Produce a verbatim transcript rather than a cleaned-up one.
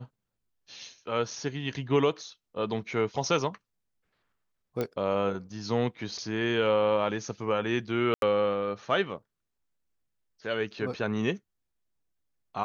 Euh, série rigolote, euh, donc euh, française, hein. Ouais. Euh, disons que c'est, euh, allez, ça peut aller de euh, Five, c'est avec euh, Ouais. Pierre Ninet,